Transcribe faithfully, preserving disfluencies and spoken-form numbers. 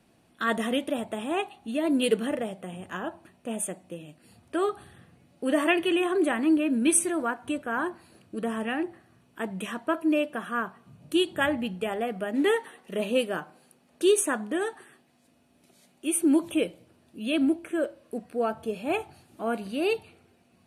आधारित रहता है या निर्भर रहता है, आप कह सकते हैं। तो उदाहरण के लिए हम जानेंगे मिश्र वाक्य का उदाहरण। अध्यापक ने कहा कि कल विद्यालय बंद रहेगा। कि शब्द इस मुख्य ये मुख्य उपवाक्य है और ये